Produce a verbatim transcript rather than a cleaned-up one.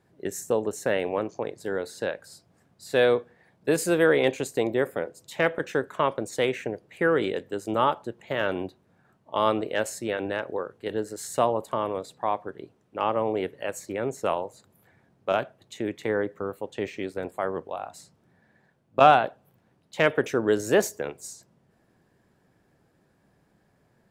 is still the same, one point zero six. So this is a very interesting difference. Temperature compensation period does not depend on the S C N network. It is a cell-autonomous property, not only of S C N cells, but pituitary, peripheral tissues, and fibroblasts. But temperature resistance